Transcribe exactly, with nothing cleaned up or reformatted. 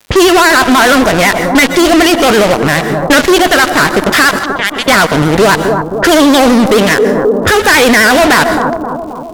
พี่ว่ารับน้อยลงกว่านี้แม็กกี้ก็ไม่ได้จนลงหรอกนะแล้วพี่ก็จะรักษาสุขภาพยาวกว่านี้ด้วยคืองงจริงอ่ะเข้าใจนะว่าแบบ